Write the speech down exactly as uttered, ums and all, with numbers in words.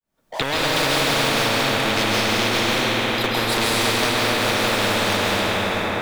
Toda la